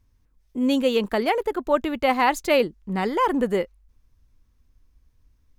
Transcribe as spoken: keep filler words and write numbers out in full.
நீங்க என் கல்யாணத்துக்கு போட்டுவிட்ட hair style நல்லா இருந்தது.